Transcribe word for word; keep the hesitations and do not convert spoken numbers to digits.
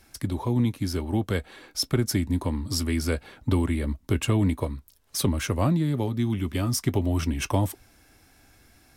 duhovniki iz Evrope s predsednikom zveze Dorijem Pečovnikom. Somaševanje je vodil ljubljanski pomožni škof